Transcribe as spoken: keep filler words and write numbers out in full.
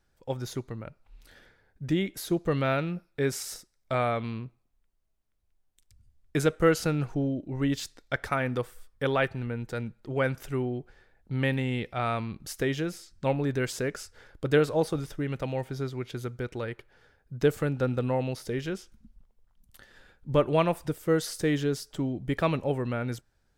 of the Superman. The Superman is um, is a person who reached a kind of enlightenment and went through many um, stages. Normally there's six, but there's also the three metamorphoses, which is a bit like different than the normal stages. But one of the first stages to become an Overman is